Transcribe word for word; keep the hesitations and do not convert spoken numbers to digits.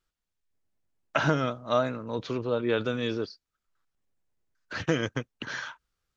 Aynen, oturup her yerden izler.